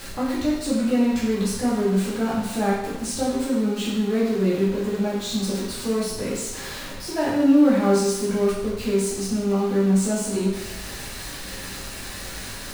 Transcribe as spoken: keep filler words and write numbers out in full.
Architects are beginning to rediscover the forgotten fact that the stock of a room should be regulated by the dimensions of its floor space, so that in the newer houses the dwarf bookcase is no longer a necessity.